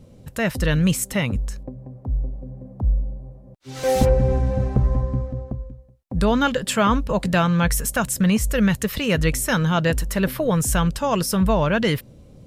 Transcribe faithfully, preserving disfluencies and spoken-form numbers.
efter en misstänkt. Donald Trump och Danmarks statsminister Mette Frederiksen hade ett telefonsamtal som varade i